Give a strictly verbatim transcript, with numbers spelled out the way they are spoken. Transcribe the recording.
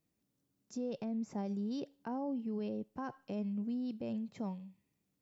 J M Sali Au Yue Pak and Wee Beng Chong